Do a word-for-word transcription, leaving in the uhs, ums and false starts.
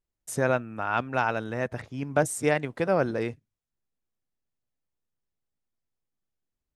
مثلا عاملة على اللي هي تخييم بس يعني وكده ولا ايه؟